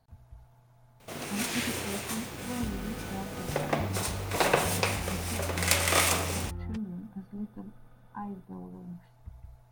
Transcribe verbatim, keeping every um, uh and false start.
Children as little eyes dolls.